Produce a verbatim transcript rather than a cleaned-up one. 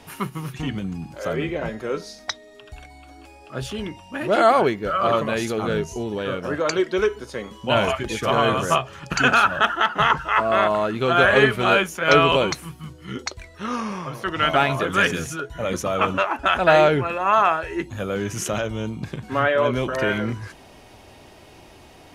Human. Where are you going, cuz? I assume. Where, where are we going? Oh, oh no, you got to go all the way over. We got to loop the loop the thing. No, oh, it's go over it. Good shot. Oh, you got to go over the, over both. I'm still gonna banged it. Hello, Simon. Hello. Hello, this is Simon. My old My milk friend. King.